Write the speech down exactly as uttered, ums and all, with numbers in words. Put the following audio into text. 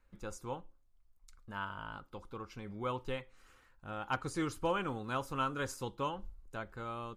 víťazstvo na tohtoročnej Vuelte. Ako si už spomenul, Nelson Andrés Soto, tak